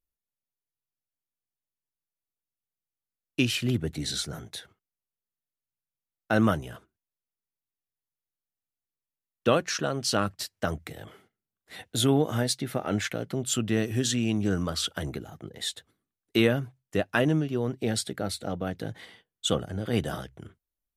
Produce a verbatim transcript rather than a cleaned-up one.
Ich liebe dieses Land. Almanja. Deutschland sagt Danke. So heißt die Veranstaltung, zu der Hüseyin Yilmaz eingeladen ist. Er, der eine Million erste Gastarbeiter, soll eine Rede halten.